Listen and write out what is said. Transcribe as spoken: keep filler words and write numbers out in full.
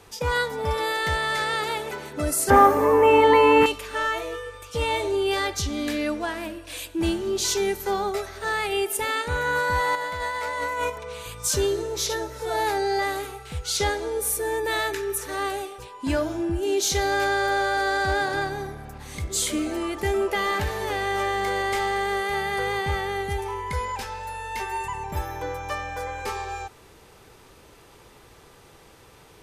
相爱，我送你离开天涯之外，你是否还在？今生何来，生死难猜，用一生去等待。